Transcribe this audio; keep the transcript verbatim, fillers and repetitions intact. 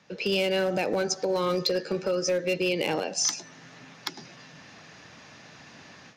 a piano that once belonged to the composer Vivian Ellis.